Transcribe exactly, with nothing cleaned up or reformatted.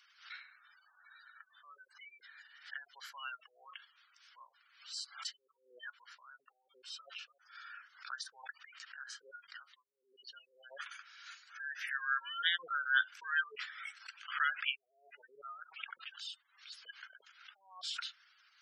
for the amplifier board, well, typically the amplifier board or such, I'll replace the one big capacitor and couple of millimeters over there. And if you remember that really crappy wall below, just step that past.